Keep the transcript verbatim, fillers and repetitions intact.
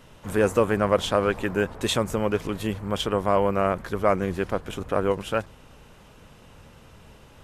wyjazdowej na Warszawę, kiedy tysiące młodych ludzi maszerowało na Krywlany, gdzie papież odprawiał mszę.